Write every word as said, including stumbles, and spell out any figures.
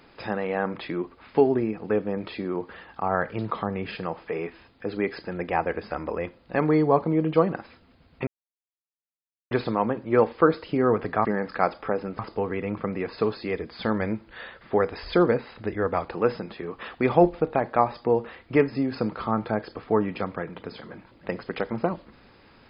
ten a.m. to fully live into our incarnational faith as we extend the gathered assembly, and we welcome you to join us. In just a moment, you'll first hear with the Experience God's Presence gospel reading from the associated sermon for the service that you're about to listen to. We hope that that gospel gives you some context before you jump right into the sermon. Thanks for checking us out.